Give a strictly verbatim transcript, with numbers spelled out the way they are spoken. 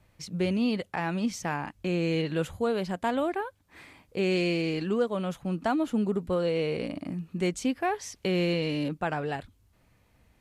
venir a misa eh, los jueves a tal hora. Eh, luego nos juntamos un grupo de, de chicas eh, para hablar.